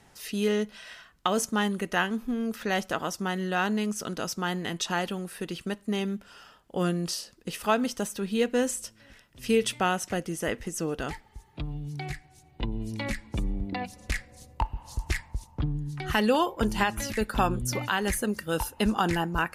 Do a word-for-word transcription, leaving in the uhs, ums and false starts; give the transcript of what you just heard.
viel aus meinen Gedanken, vielleicht auch aus meinen Learnings und aus meinen Entscheidungen für dich mitnehmen. Und ich freue mich, dass du hier bist. Viel Spaß bei dieser Episode. Hallo und herzlich willkommen zu Alles im Griff im Online-Marketing.